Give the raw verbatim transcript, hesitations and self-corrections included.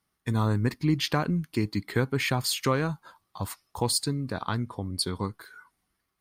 In allen Mitgliedstaaten geht die Körperschaftssteuer auf Kosten der Einkommen zurück.